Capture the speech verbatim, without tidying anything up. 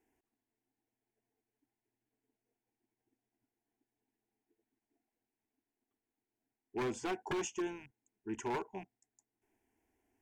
Was that question rhetorical?